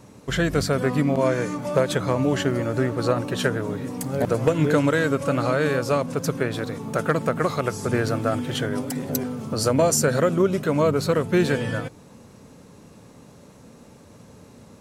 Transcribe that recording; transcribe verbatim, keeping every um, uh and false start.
شي ته سادګي موایي دا چې خاموش وي نو دوی په ځان کې چغې وهي د بند کمرې د تنهایۍ عذاب ته څه پیژني تکړه تکړه خلک په دې زندان کې چغې وهي زما سحره لولي که ما د سره پیژني نه